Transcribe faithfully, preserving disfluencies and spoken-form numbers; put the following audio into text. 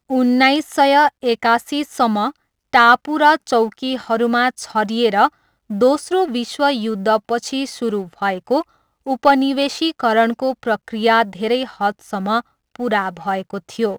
उन्नाइस सय एकासीसम्म टापु र चौकीहरूमा छरिएर दोस्रो विश्वयुद्धपछि सुरु भएको उपनिवेशीकरणको प्रक्रिया धेरै हदसम्म पुरा भएको थियो।